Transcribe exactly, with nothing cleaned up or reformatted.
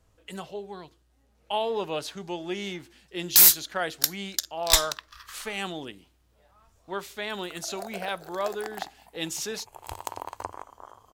in the whole world. All of us who believe in Jesus Christ, we are family. We're family, and so we have brothers and sisters.